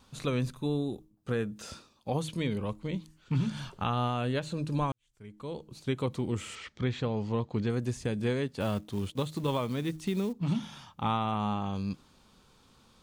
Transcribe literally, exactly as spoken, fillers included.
v Slovensku pred ôsmimi rokmi mm-hmm. a ja som tu mal striko. Striko tu už prišiel v roku deväťdesiatdeväť a tu už dostudoval medicínu uh-huh. a